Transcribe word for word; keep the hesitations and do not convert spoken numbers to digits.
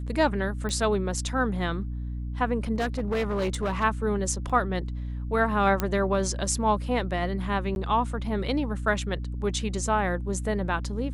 The governor, for so we must term him, having conducted Waverley to a half-ruinous apartment, where, however, there was a small camp bed, and having offered him any refreshment which he desired, was then about to leave